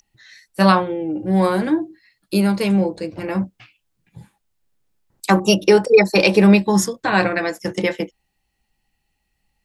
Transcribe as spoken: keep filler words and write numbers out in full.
sei lá, um, um ano e não tem multa, entendeu? É o que eu teria feito, é que não me consultaram, né? Mas o que eu teria feito